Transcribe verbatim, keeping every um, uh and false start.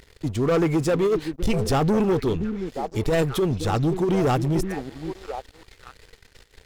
জোড়া লেগে যাবে ঠিক জাদুর মতন। এটা একজন জাদুকরি রাজমিস্ত্রি